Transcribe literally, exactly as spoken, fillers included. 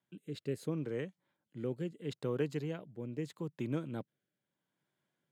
Station ᱨᱮ luggage storage ᱨᱮᱭᱟᱜ ᱵᱚᱱᱫᱮᱡ ᱠᱚ ᱛᱤᱱᱟᱹᱜ ᱱᱟᱯᱟᱭᱟ ᱾